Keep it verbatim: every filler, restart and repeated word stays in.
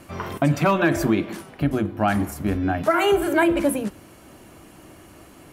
Until next week. I can't believe Brian gets to be a knight. Brian's his knight because he